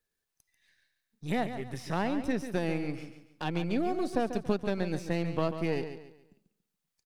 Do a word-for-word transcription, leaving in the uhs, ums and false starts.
Yeah, dude, the scientist thing, I mean, you almost have to put them in the same bucket